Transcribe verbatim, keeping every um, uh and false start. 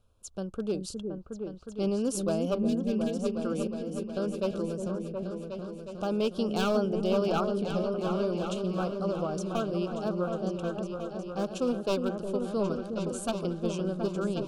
It's been produced, and in this way have moved him to victory of his own fatalism, by making Alan the daily occupant of a room which he might otherwise hardly ever have entered, actually favored the fulfillment of the second vision of the dream.